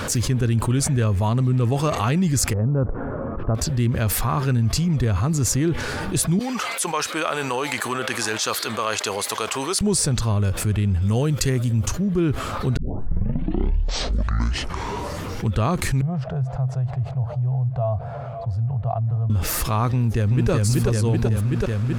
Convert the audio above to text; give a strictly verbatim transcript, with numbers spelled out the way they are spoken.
Hat sich hinter den Kulissen der Warnemünder Woche einiges geändert. Statt dem erfahrenen Team der Hanseseel ist nun zum Beispiel eine neu gegründete Gesellschaft im Bereich der Rostocker Tourismuszentrale für den neuntägigen Trubel und Und da knirscht es tatsächlich noch hier und da. So sind unter anderem Fragen der Mittagsversorgung.